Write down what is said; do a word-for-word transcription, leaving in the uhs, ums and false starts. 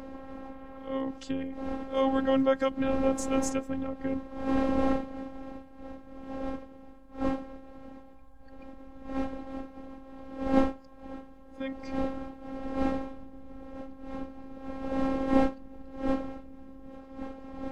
Okay. Oh, we're going back up now. That's that's definitely not good. I think.